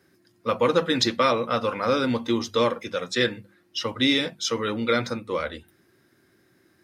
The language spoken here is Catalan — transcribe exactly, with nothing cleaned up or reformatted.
La porta principal, adornada de motius d'or i d'argent, s'obria sobre un gran santuari.